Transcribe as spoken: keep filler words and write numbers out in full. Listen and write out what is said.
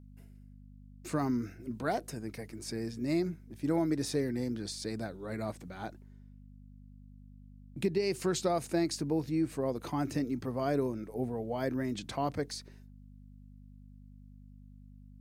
from Brett. I think I can say his name. If you don't want me to say your name, just say that right off the bat. Good day. First off, thanks to both of you for all the content you provide on over a wide range of topics.